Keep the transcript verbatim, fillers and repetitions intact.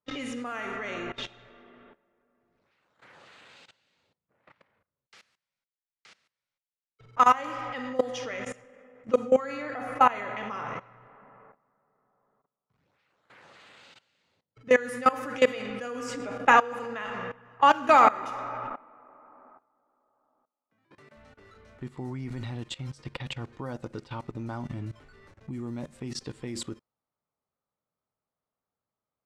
is my rage. I am Moltres, the warrior of fire am I. There is no forgiving those who befoul the mountain. On guard! Before we even had a chance to catch our breath at the top of the mountain, we were met face to face with